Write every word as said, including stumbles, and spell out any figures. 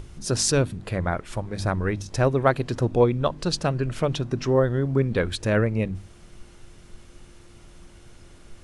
as a servant came out from Miss Amory to tell the ragged little boy not to stand in front of the drawing-room window staring in.